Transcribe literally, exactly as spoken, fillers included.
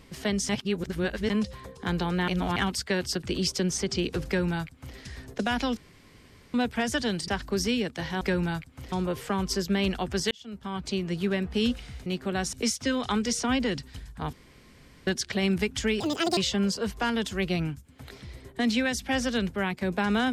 Fenseki with the wind and are now in the outskirts of the eastern city of Goma. The battle former President Sarkozy at the helm of Goma. Of France's main opposition party, the U M P, Nicolas, is still undecided after its claim victory in allegations of ballot rigging. And U S President Barack Obama